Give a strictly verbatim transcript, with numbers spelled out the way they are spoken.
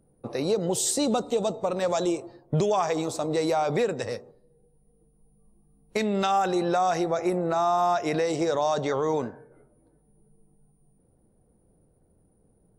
ये मुसीबत के वक्त पढ़ने वाली दुआ है, यूं समझे, या विर्द है। इन्ना लिल्लाहि व इन्ना इलैहि राजिऊन।